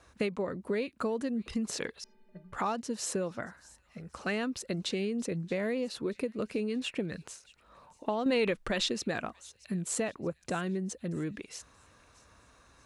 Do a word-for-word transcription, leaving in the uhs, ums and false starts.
They bore great golden pincers, and prods of silver, and clamps and chains and various wicked-looking instruments, all made of precious metals and set with diamonds and rubies.